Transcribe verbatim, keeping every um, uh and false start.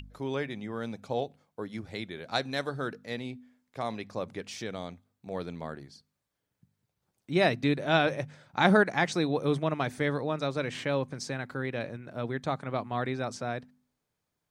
Kool-Aid and you were in the cult, or you hated it. I've never heard any comedy club get shit on more than Marty's. Yeah, dude. Uh, I heard, actually, it was one of my favorite ones. I was at a show up in Santa Clarita, and uh, we were talking about Marty's outside.